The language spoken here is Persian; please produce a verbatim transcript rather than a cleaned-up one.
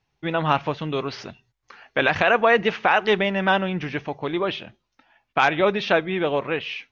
ببینم حرفاتون درسته. بالاخره باید یه فرقی بین من و این جوجه فکلی باشه. فریادی شبیه به قرش.